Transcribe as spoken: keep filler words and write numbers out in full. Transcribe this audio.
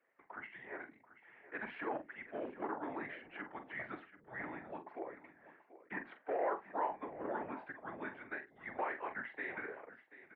Christianity and to show people what a relationship with Jesus really looks like. It's far from the moralistic religion that you might understand it as.